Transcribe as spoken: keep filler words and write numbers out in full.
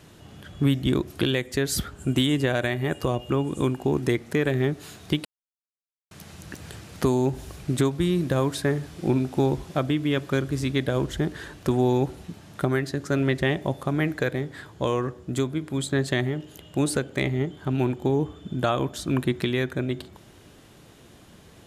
Video के lectures दिए जा रहे हैं, तो आप लोग उनको देखते रहें, ठीक। तो जो भी डाउट्स हैं उनको, अभी भी अगर किसी के डाउट्स हैं तो वो कमेंट सेक्शन में जाएं और कमेंट करें, और जो भी पूछना चाहें पूछ सकते हैं, हम उनको डाउट्स उनके क्लियर करने की